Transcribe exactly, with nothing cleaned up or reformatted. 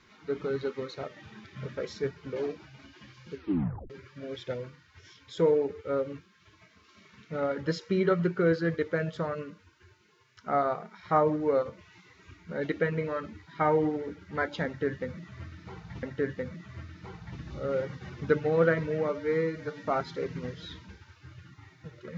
the cursor goes up. If I shift low, it moves down. So um, uh, the speed of the cursor depends on uh, how uh, uh, depending on how much I'm tilting. I'm tilting. Uh, the more I move away, the faster it moves. Okay.